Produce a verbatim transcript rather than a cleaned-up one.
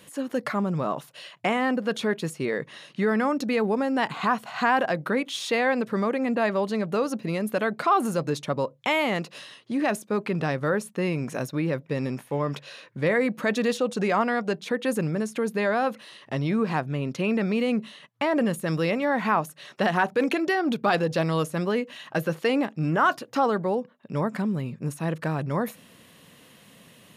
of the Commonwealth, and the Church is here. You are known to be a woman that hath had a great share in the promoting and divulging of those opinions that are causes of this trouble, and you have spoken diverse things, as we have been informed, very prejudicial to the honor of the churches and ministers thereof, and you have maintained a meeting and an assembly in your house that hath been condemned by the General Assembly as a thing not tolerable nor comely in the sight of God, nor